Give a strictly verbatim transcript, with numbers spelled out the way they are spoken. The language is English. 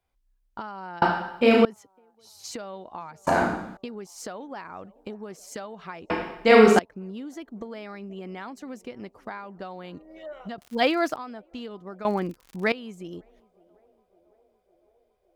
Uh, it was so awesome. It was so loud. It was so hype. There was like music blaring. The announcer was getting the crowd going. The players on the field were going crazy.